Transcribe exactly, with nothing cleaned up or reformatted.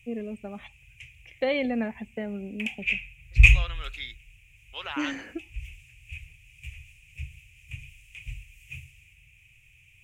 خير لو سمحت، كفايه اللي انا حاساه من ناحيته. بسم الله ونعم الوكيل. بقولها عنه